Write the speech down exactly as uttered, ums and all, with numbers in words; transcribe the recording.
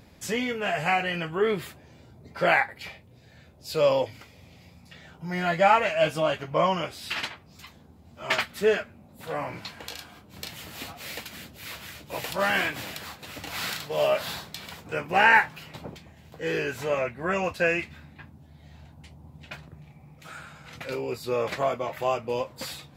seam that had in the roof cracked. So, I mean, I got it as like a bonus uh, tip from a friend, but the black is uh, Gorilla Tape. It was uh, probably about five bucks.